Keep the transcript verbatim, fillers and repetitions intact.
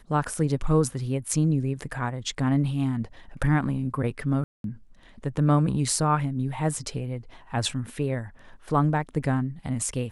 Locksley deposed that he had seen you leave the cottage, gun in hand, apparently in great commotion. That the moment you saw him you hesitated, as from fear, flung back the gun, and escaped.